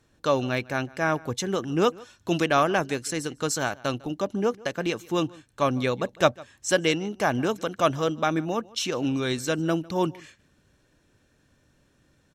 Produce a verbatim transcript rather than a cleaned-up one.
cầu ngày càng cao của chất lượng nước, cùng với đó là việc xây dựng cơ sở hạ tầng cung cấp nước tại các địa phương còn nhiều bất cập, dẫn đến cả nước vẫn còn hơn ba mươi mốt triệu người dân nông thôn